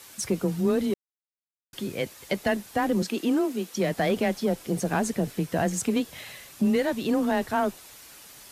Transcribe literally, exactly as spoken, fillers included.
skal gå hurtigt. At, at der, der er det måske endnu vigtigere, at der ikke er de her interessekonflikter. Altså skal vi ikke netop i endnu højere grad